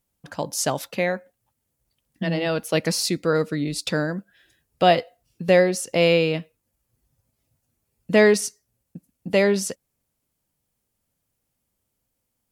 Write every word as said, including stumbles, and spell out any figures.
called self-care. And I know it's like a super overused term, but there's a, there's, there's